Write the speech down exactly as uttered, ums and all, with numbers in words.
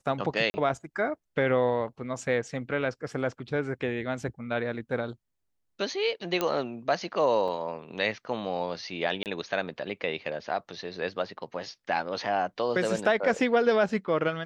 Está un Ok. poquito básica, pero pues no sé, siempre la, esc- se la escucho desde que llego en secundaria, literal. Pues sí, digo, mm, básico es como si a alguien le gustara Metallica y dijeras, ah, pues es, es básico, pues, ta- o sea, todos Pues deben está estar. casi igual de básico, realmente.